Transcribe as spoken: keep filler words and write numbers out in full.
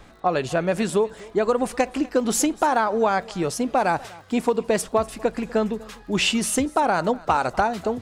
Olha lá, ele já me avisou. E agora eu vou ficar clicando sem parar o A aqui, ó, sem parar. Quem for do P S quatro fica clicando o X sem parar, não para, tá? Então